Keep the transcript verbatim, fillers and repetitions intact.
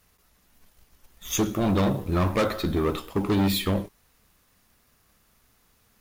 Cependant, l'impact de votre proposition